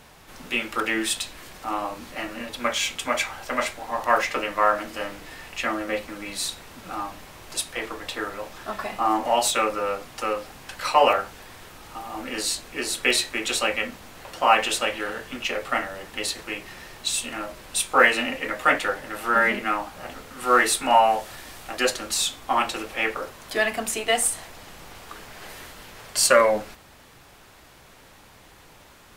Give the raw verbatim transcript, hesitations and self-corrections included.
being produced, um, and it's much it's much they're much more harsh to the environment than generally making these um, this paper material. Okay. Um, also, the the, the color um, is is basically just like an applied just like your inkjet printer. It basically you know sprays in, in a printer in a very mm-hmm. you know at a very small uh, distance onto the paper. Do you want to come see this? So.